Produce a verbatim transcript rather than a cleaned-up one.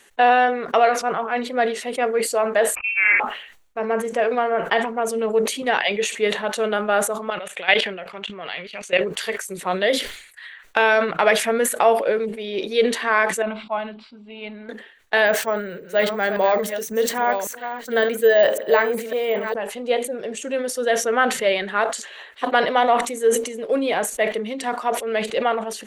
Ähm, aber das waren auch eigentlich immer die Fächer, wo ich so am besten war, weil man sich da irgendwann mal einfach mal so eine Routine eingespielt hatte und dann war es auch immer das Gleiche und da konnte man eigentlich auch sehr gut tricksen, fand ich. Ähm, aber ich vermisse auch irgendwie jeden Tag seine Freunde zu sehen, äh, von, sag ich mal, morgens bis mittags und dann diese langen Ferien. Ich finde jetzt im, im Studium ist so, selbst wenn man Ferien hat, hat man immer noch dieses, diesen Uni-Aspekt im Hinterkopf und möchte immer noch was für